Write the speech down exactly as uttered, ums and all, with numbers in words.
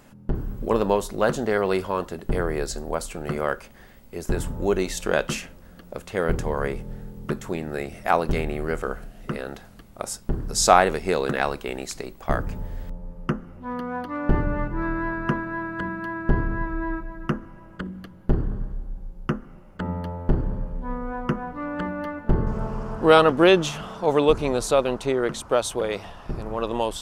One of the most legendarily haunted areas in western New York is this woody stretch of territory between the Allegheny River and a, the side of a hill in Allegheny State Park. We're on a bridge overlooking the Southern Tier Expressway in one of the most